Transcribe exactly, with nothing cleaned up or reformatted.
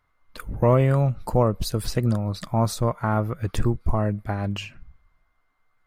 The Royal Corps of Signals also have a two-part badge.